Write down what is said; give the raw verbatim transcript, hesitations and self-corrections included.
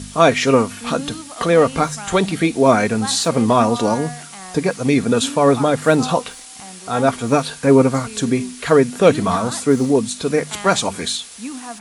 I should have had to clear a path twenty feet wide and seven miles long to get them even as far as my friend's hut, and after that they would have had to be carried thirty miles through the woods to the express office.